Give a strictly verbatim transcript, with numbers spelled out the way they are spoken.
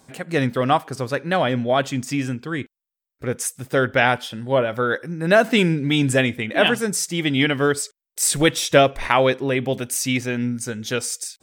I kept getting thrown off because I was like, no, I am watching season three. But it's the third batch and whatever. Nothing means anything. Yeah. Ever since Steven Universe switched up how it labeled its seasons and just